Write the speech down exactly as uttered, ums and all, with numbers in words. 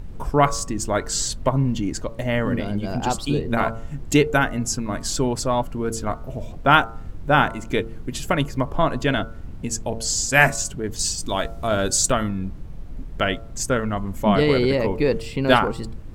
crust is like spongy, it's got air in no, it, and you no, can just eat that, not. dip that in some like sauce afterwards. You're like, oh, that that is good. Which is funny because my partner Jenna is obsessed with like uh, stone baked, stone oven fired, yeah, whatever yeah, they're called. Good. She knows that, what she's